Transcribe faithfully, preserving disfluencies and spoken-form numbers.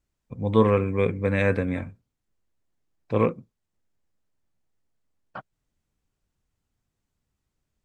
مضرة للبني آدم يعني. طر-